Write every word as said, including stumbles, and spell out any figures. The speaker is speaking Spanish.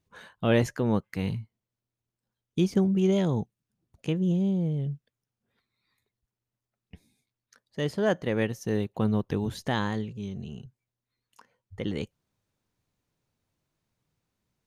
Ahora es como que hice un video, qué bien. O sea, eso de atreverse de cuando te gusta alguien y te le